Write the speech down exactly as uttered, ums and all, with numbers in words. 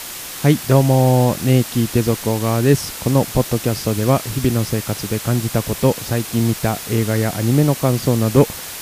はい、どうもねえ聞いて続小川です。このポッドキャストでは日々の生活で感じたこと、最近見た映画やアニメの感想など